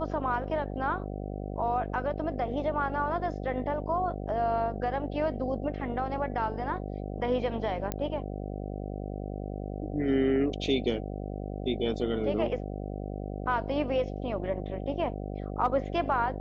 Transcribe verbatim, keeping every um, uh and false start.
को संभाल के रखना। और अगर तुम्हें दही जमाना हो ना तो इस डंठल को गर्म किए हुए दूध में ठंडा होने पर डाल देना, दही जम जाएगा। ठीक है? हम्म ठीक है ठीक है, ऐसा कर ठीक देता है हूँ। इस हाँ, तो ये वेस्ट नहीं होगी डंठल। ठीक है? अब इसके बाद